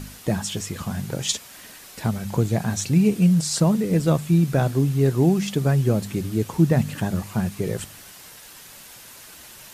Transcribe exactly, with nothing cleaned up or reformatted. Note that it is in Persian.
دسترسی خواهند داشت. تمرکز اصلی این سال اضافی بر روی رشد و یادگیری کودک قرار خواهد گرفت.